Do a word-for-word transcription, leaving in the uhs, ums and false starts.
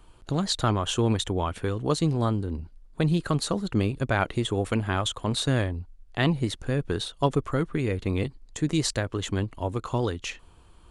The last time I saw Mister Whitefield was in London, when he consulted me about his orphan house concern, and his purpose of appropriating it to the establishment of a college.